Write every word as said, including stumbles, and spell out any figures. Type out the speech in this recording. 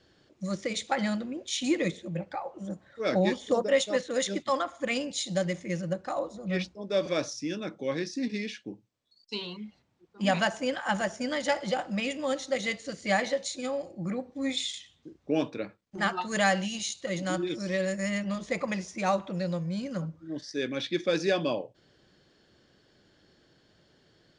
você espalhando mentiras sobre a causa, Ué, ou sobre da, as pessoas da, que estão na frente da defesa da causa. A né? questão da vacina corre esse risco. Sim. E a vacina, a vacina já, já, mesmo antes das redes sociais, já tinham grupos contra naturalistas, natura, não sei como eles se autodenominam. Não sei, mas que fazia mal.